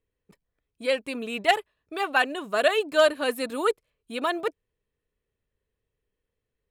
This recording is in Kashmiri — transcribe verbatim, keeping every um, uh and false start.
ییٚلہ تم لیڈر مےٚ وننہٕ ورٲے غیر حٲضر روٗدۍ یمن بہٕ